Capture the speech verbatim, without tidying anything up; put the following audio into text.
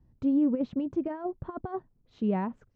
"Do you wish me to go, Papa?" she asked.